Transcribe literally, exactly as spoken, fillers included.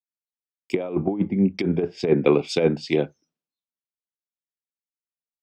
que al buit incandescent de l'essència.